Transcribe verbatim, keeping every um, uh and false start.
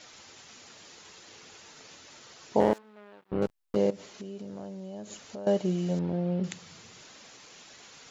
Полная версия фильма неоспоримый.